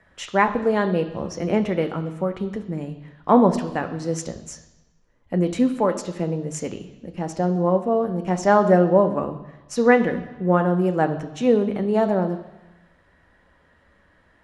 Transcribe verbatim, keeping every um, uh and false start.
rapidly on Naples and entered it on the fourteenth of May, almost without resistance. And the two forts defending the city, the Castel Nuovo and the Castel del Uovo, surrendered, one on the eleventh of June and the other on the